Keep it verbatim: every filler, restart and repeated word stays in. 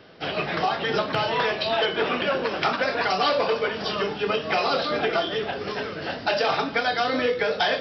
आगे लपटाने हम कला बहुत बड़ी चीज होती है भाई, कला उसमें दिखाइए। अच्छा हम कलाकारों में एक